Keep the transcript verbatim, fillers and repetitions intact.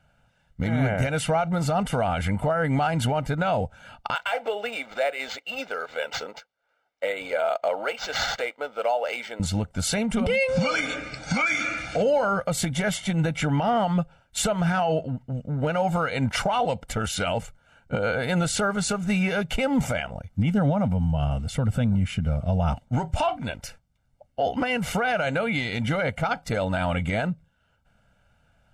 Maybe yeah. with Dennis Rodman's entourage. Inquiring minds want to know. I, I believe that is either, Vincent, a uh, a racist statement that all Asians look the same to him, or a suggestion that your mom somehow went over and trolloped herself uh, in the service of the uh, Kim family. Neither one of them, uh, the sort of thing you should uh, allow. Repugnant. Old man Fred, I know you enjoy a cocktail now and again.